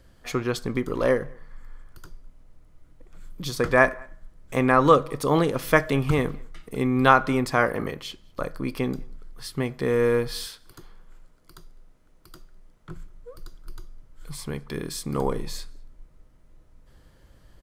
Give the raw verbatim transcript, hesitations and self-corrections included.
actual Justin Bieber layer. Just like that. And now look, it's only affecting him and not the entire image. Like we can, let's make this, let's make this noise.